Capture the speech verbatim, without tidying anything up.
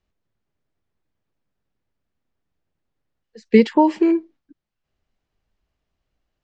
Ist Beethoven?